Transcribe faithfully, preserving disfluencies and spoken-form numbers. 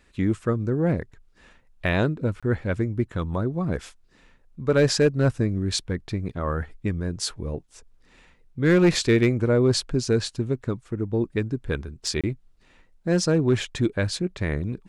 you from the wreck, and of her having become my wife. But I said nothing respecting our immense wealth, merely stating that I was possessed of a comfortable independency, as I wished to ascertain